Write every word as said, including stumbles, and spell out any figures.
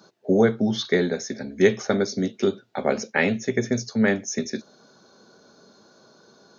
Hohe Bußgelder sind ein wirksames Mittel, aber als einziges Instrument sind sie